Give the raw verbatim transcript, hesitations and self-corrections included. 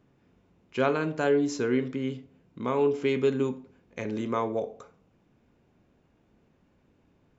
Jalan Tari Serimpi, Mount Faber Loop and Limau Walk